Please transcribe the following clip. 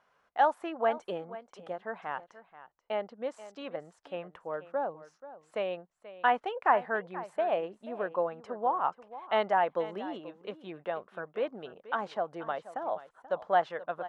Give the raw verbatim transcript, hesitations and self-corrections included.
Elsie went in to get her hat, and Miss Stevens came toward Rose, saying, "I think I heard you say you were going to walk, and I believe if you don't forbid me, I shall do myself the pleasure of a